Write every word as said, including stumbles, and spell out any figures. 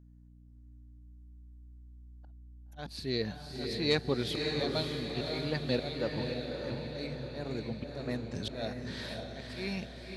Así es, así es, por eso le llaman la Isla Esmeralda, porque es un país verde completamente. O sea, aquí